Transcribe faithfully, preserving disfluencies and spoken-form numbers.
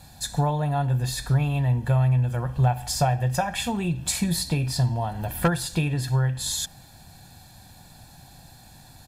scrolling onto the screen and going into the left side. That's actually two states in one. The first state is where it's